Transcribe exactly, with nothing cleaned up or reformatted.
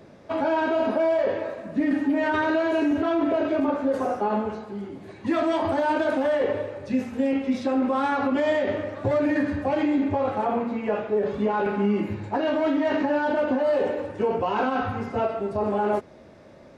क़यादत है जिसने iron encounter के मसले पर खामोश की। ये वो क़यादत है जिसने किशनबाग में पुलिस फायरिंग पर खामोशी अख्तियार की। अरे वो ये क़यादत है जो बारह फीसद मुसलमानों